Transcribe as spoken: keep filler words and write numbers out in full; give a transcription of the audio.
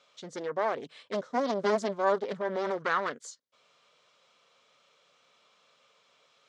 in your body, including those involved in hormonal balance.